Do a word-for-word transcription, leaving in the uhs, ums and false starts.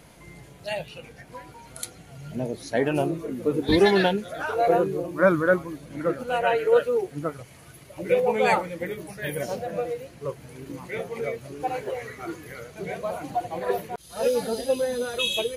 Side ఉన్నాను, కొంచెం దూరం ఉన్నాను. ఈరోజు